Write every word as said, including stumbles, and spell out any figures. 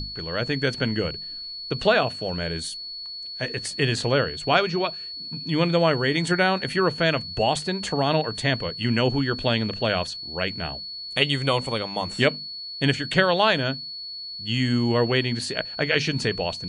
popular. I think that's been good. The playoff format is it's it is hilarious. Why would you want you want to know why ratings are down? If you're a fan of Boston, Toronto, or Tampa, you know who you're playing in the playoffs right now. And you've known for like a month. Yep. And if you're Carolina, you are waiting to see. I, I shouldn't say Boston.